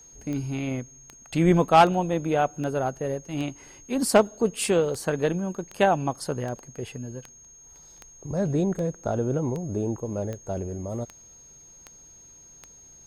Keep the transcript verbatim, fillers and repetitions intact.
हैं, टीवी मुकालमों में भी आप नजर आते रहते हैं। इन सब कुछ सरगर्मियों का क्या मकसद है आपके पेश नज़र? मैं दीन का एक तालिब इल्म हूँ, दीन को मैंने तालिब इल्माना